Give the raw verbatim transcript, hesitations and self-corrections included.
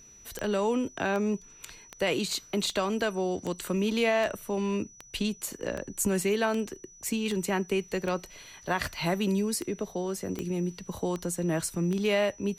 Alone, ähm, der ist entstanden, wo, wo die Familie von Pete äh, in Neuseeland war und sie haben dort gerade recht heavy News bekommen. Sie haben irgendwie mitbekommen, dass ein neues Familienmitglied